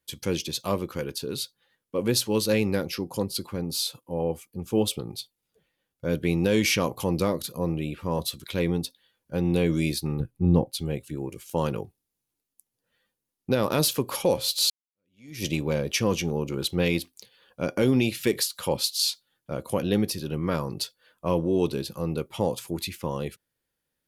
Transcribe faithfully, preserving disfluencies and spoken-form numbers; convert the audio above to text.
to prejudice other creditors, but this was a natural consequence of enforcement. There had been no sharp conduct on the part of the claimant and no reason not to make the order final. Now, as for costs, usually where a charging order is made, uh, only fixed costs, uh, quite limited in amount, are awarded under Part forty-five.